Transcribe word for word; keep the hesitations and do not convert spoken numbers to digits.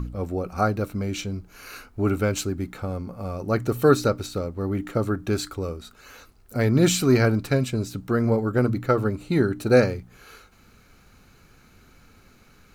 of what high definition would eventually become, uh, like the first episode where we covered disclose. I initially had intentions to bring what we're going to be covering here today